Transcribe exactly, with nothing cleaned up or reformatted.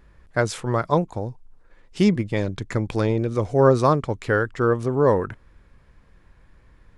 As for my uncle, he began to complain of the horizontal character of the road.